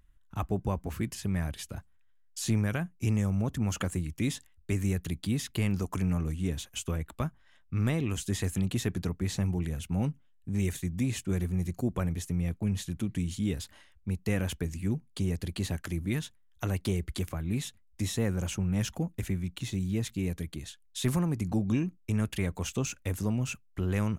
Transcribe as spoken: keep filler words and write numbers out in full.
από όπου αποφοίτησε με άριστα. Σήμερα είναι ομότιμος καθηγητής παιδιατρικής και ενδοκρινολογίας στο ΕΚΠΑ, μέλος της Εθνικής Επιτροπής Εμβολιασμών, διευθυντής του Ερευνητικού Πανεπιστημιακού Ινστιτούτου Υγείας Μητέρας Παιδιού και Ιατρικής Ακρίβειας, αλλά και επικεφαλής της έδρας UNESCO Εφηβικής Υγείας και Ιατρικής. Σύμφωνα με την Google, είναι ο τριακοστός έβδομος πλέον